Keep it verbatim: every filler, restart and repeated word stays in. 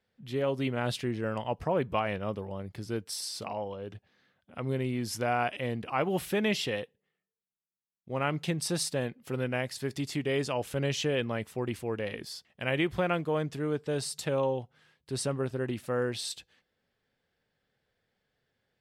J L D Mastery Journal. I'll probably buy another one because it's solid. I'm going to use that, and I will finish it. When I'm consistent for the next fifty-two days, I'll finish it in like forty-four days. And I do plan on going through with this till December thirty-first.